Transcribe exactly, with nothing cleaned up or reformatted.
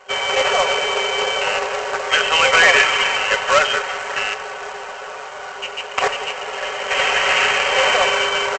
Missile evaded. Impressive.